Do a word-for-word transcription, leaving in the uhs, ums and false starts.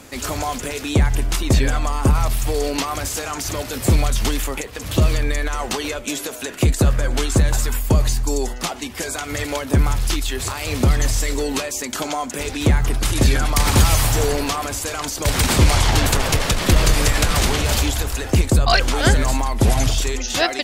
Come on, baby, I can teach you. I'm a hot fool. Mama said I'm smoking too much reefer. Hit the plug and then I'll re-up. Used to flip kicks up at recess. I said fuck school, probably cause I made more than my teachers. I ain't learned a single lesson. Come on, baby, I can teach you. I'm a hot fool. Mama said I'm smoking too much reefer. Hit the plug and then I'll re-up. Used to flip kicks up at recess. On my grown shit.